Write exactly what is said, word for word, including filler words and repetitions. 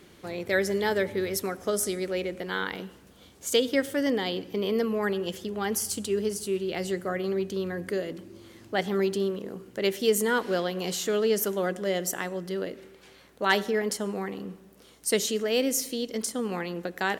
There is another who is more closely related than I. Stay here for the night, and in the morning, if he wants to do his duty as your guardian redeemer, good, let him redeem you. But if he is not willing, as surely as the Lord lives, I will do it. Lie here until morning." So she lay at his feet until morning, but got